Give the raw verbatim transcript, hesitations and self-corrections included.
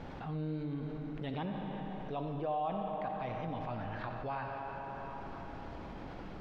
อย่างนั้นลองย้อนกลับไปให้หมอฟังหน่อยนะครับว่า